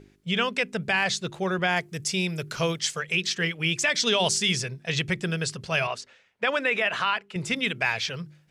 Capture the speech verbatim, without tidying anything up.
You don't get to bash the quarterback, the team, the coach for eight straight weeks, actually all season, as you picked them to miss the playoffs. Then when they get hot, continue to bash them.